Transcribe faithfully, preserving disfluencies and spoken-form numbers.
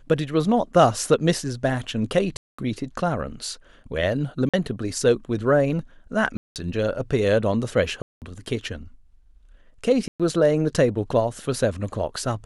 But it was not thus that Missus Batch and Katy greeted Clarence, when, lamentably soaked with rain, that messenger appeared on the threshold of the kitchen. Katy was laying the tablecloth for seven o'clock supper.